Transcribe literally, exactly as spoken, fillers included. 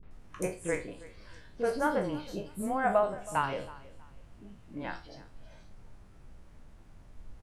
It's tricky. So it's not a niche, it's more about the style. Yeah.